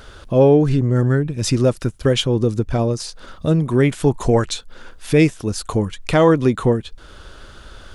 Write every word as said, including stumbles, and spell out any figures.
"Oh," he murmured as he left the threshold of the palace, "ungrateful court, faithless court, cowardly court."